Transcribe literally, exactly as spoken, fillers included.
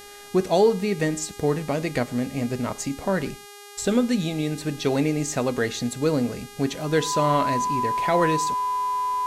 with all of the events supported by the government and the Nazi Party. Some of the unions would join in these celebrations willingly, which others saw as either cowardice